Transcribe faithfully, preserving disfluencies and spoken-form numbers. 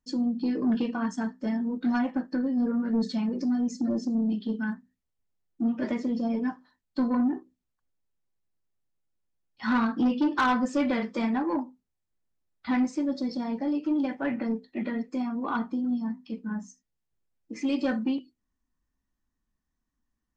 सूंघ के उनके पास आते हैं, वो तुम्हारे पत्तों के घरों में घुस जाएंगे तुम्हारी स्मेल सूंघने के बाद, उन्हें पता चल जाएगा। तो वो ना, हाँ लेकिन आग से डरते हैं ना वो, ठंड से बचा जाएगा, लेकिन लेपर्ड डर डरते हैं, वो आते ही नहीं आग के पास। इसलिए जब भी